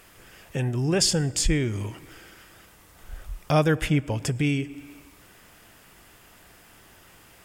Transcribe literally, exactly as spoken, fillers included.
and listen to other people, to be